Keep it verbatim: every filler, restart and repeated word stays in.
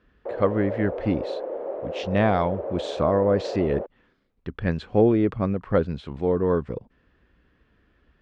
recovery of your peace, which now, with sorrow I see it, depends wholly upon the presence of Lord Orville.